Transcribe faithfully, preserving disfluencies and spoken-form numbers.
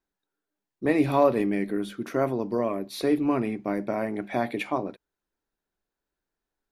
Many holidaymakers who travel abroad save money by buying a package holiday.